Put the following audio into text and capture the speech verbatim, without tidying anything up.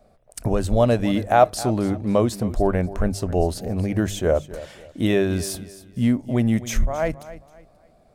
was one of the absolute most important principles in leadership is you when you try